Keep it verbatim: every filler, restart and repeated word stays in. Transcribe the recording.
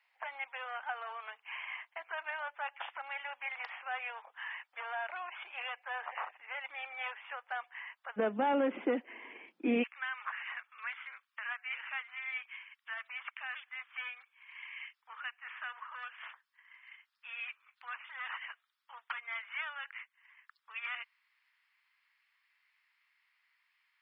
Таня Белоголовна. Это было так, что мы любили свою Беларусь, и это вельми мне все там подобалось. И к нам мы ходили робить каждый день у гэты совхоз. И после у понеделок у я